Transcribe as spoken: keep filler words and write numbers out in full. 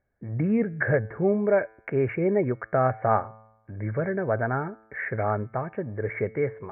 दीर्घधूम्रकेशेन युक्ता सा विवर्णवदना श्रान्ता च दृश्यते स्म।